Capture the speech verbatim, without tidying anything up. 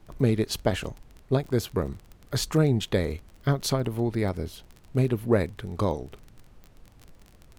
made it special, like this room, a strange day, outside of all the others, made of red and gold.